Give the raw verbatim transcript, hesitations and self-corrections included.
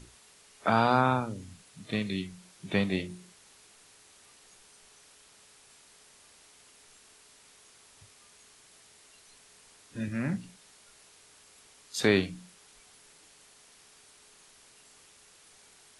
Ah, entendi, entendi. Uhum, sei.